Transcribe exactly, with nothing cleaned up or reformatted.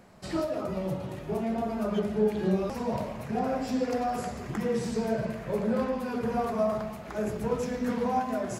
Bo nie mamy nawet punktu. Dajcie raz jeszcze ogromne brawa, podziękowania.